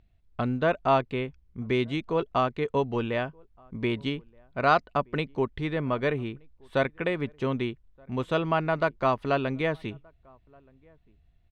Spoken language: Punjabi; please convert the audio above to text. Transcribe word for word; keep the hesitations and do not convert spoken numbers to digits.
ਅੰਦਰ ਆ ਕੇ ਬੇਜੀ ਕੋਲ ਆ ਕੇ ਉਹ ਬੋਲਿਆ, ਬੇਜੀ, ਰਾਤ ਆਪਣੀ ਕੋਠੀ ਦੇ ਮਗਰ ਹੀ ਸਰਕੜੇ ਵਿੱਚੋਂ ਦੀ ਮੁਸਲਮਾਨਾਂ ਦਾ ਕਾਫ਼ਲਾ ਲੰਘਿਆ ਸੀ.